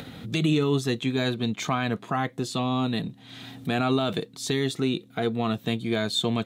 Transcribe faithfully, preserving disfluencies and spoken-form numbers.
videos that you guys have been trying to practice on, and man, I love it. Seriously, I want to thank you guys so much